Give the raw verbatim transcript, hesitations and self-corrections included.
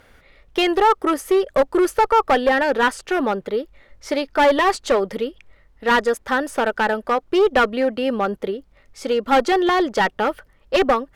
କେନ୍ଦ୍ର କୃଷି ଓ କୃଷକ କଲ୍ୟାଣ ରାଷ୍ଟ୍ରମନ୍ତ୍ରୀ ଶ୍ରୀ କୈଲାଶ ଚୌଧୁରୀ, ରାଜସ୍ଥାନ ସରକାରଙ୍କ ପିଡବ୍ଲ୍ୟୁଡି ମନ୍ତ୍ରୀ ଶ୍ରୀ ଭଜନଲାଲ ଜାଟଭ ଏବଂ